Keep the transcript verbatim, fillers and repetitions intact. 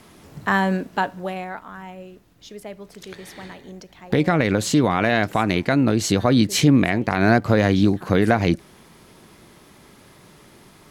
Um, but where I she was able to do this when I indicated。比加尼律師話咧，范尼根女士可以簽名，但係咧佢係要佢咧係